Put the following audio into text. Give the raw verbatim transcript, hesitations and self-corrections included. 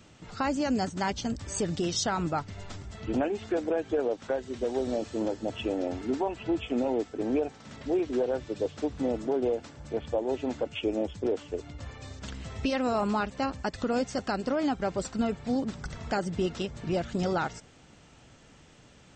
В Абхазии назначен Сергей Шамба. Журналистское братья в Абхазии довольны этим назначением. В любом случае новый премьер будет гораздо доступнее, более расположен к общению с прессой. первого марта откроется контрольно-пропускной пункт в Казбеке, Верхний Ларск.